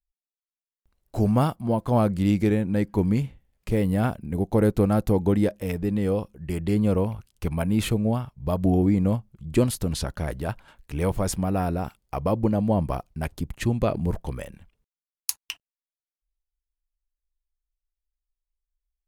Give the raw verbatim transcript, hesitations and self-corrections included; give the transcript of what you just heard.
Kuma mwaka wa ngiri igĩrĩ na ikũmi, Kenya nĩ gũkoretwo na atongoria ethĩ nĩo Ndindi Nyoro, Kimani Ichung'wah, Babu Owino, Johnston Sakaja, Cleophas Malala, Ababu Namwamba na Kipchumba Murkomen.